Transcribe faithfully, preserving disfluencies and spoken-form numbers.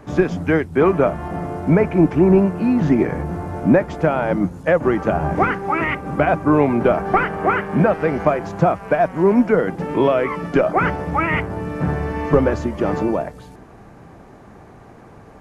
Assist dirt buildup, making cleaning easier. Next time, every time. Bathroom Duck. Nothing fights tough bathroom dirt like Duck. From S C Johnson Wax.